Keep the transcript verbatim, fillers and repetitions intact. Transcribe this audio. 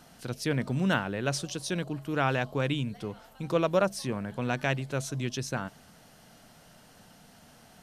Trazione comunale e l'Associazione Culturale Acquarinto, in collaborazione con la Caritas diocesana.